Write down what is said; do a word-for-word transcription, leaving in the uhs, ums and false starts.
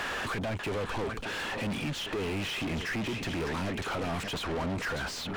who could not give up hope, and each day she entreated to be allowed to cut off just one tress.